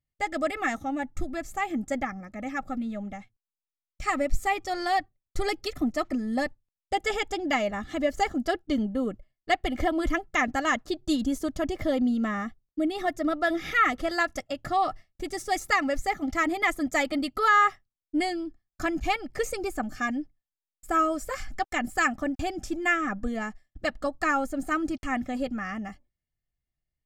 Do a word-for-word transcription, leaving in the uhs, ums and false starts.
แต่ก็บ่ได้หมายความว่าทุกเว็บไซต์หันจะดังแล้วก็ได้รับความนิยมได้ถ้าเว็บไซต์เจ้าเลิศธุรกิจของเจ้าก็เลิศแต่จะเฮ็ดจังไดล่ะให้เว็บไซต์ของเจ้าดึงดูดและเป็นเครื่องมือทั้งการตลาดที่ดีที่สุดเท่าที่เคยมีมามื้อนี้เฮาจะมาเบิ่งห้าเคล็ดลับจาก Echo ที่จะช่วยสร้างเว็บไซต์ของท่านให้น่าสนใจกันดีกว่า หนึ่ง คอนเทนต์คือสิ่งที่สำคัญเซาซะกับการสร้างคอนเทนต์ที่น่าเบื่อแบบเก่าๆซ้ำๆที่ท่านเคยเฮ็ดมานะ